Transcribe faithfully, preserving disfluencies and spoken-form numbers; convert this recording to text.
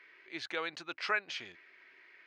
is go into the trenches.